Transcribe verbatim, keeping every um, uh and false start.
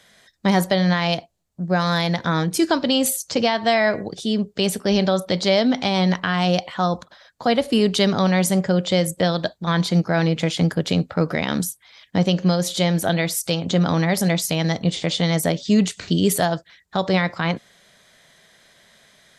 My husband and I run um, two companies together. He basically handles the gym, and I help quite a few gym owners and coaches build, launch, and grow nutrition coaching programs. I think most gyms understand, gym owners understand that nutrition is a huge piece of helping our clients